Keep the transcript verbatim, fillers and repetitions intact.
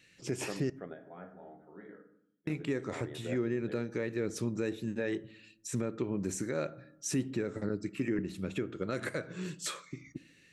from, from that lifelong career. せんきゅうひゃくはちじゅうよねんの段階では存在しないスマートフォンですが、スイッチは必ず切るようにしましょうとか、なんかそういう